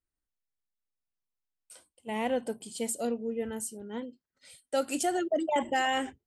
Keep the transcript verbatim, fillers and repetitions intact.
Claro, Toquicha es orgullo nacional. Toquicha debería estar.